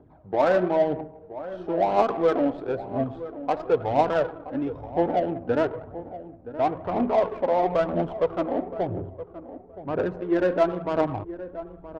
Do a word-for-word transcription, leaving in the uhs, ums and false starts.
Baie maal swaar oor ons is, ons as te ware in die grond druk, dan kan daar vrae by ons begin opkom. Maar is die Here dan nie barmhartig?